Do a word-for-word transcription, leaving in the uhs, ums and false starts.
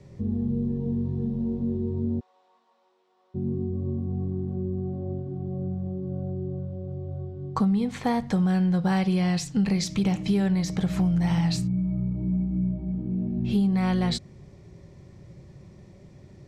Comienza tomando varias respiraciones profundas. Inhalas